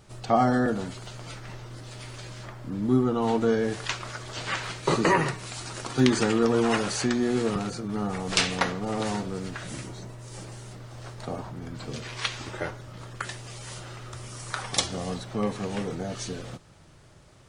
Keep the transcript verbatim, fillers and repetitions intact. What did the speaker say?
tired and moving all day. She said, please, I really want to see you. And I said, no, no, no, no. And then she just talked me into it. Okay. So let's go for a little bit. That's it.